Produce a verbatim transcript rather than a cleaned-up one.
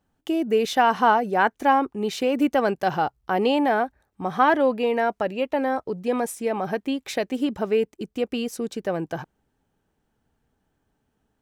अनेके देशाः यात्रां निषेधितवन्तः, अनेन महारोगेण पर्यटन उद्यमस्य महती क्षतिः भवेत् इत्यपि सूचितवन्तः।